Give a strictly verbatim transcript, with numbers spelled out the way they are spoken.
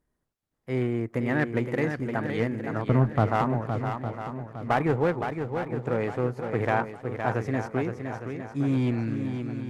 Eh, tenían el Play tres y también a nosotros nos pasábamos varios juegos, varios juegos. Dentro de esos pues era Assassin's Creed y